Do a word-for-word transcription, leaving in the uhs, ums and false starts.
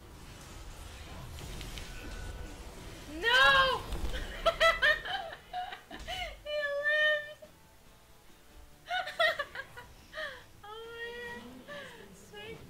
No! He lived! Oh my god.